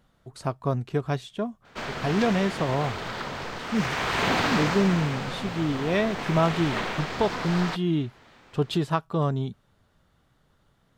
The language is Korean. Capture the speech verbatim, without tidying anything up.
사건 기억하시죠? 관련해서 늦은 시기에 김학의 불법 금지 조치 사건이